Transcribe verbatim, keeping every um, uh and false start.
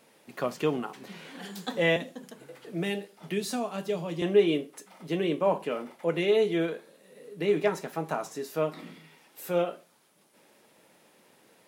i Karlskrona. Eh, men du sa att jag har genuint, genuin bakgrund. Och det är ju, det är ju ganska fantastiskt. För, för